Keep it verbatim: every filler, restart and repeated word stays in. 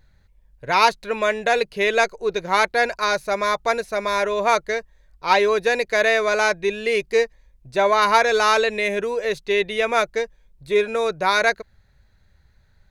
राष्ट्रमण्डल खेलक उद्घाटन आ समापन समारोहक आयोजन करयवला दिल्लीक जवाहर लाल नेहरू स्टेडियमक जीर्णोद्धारक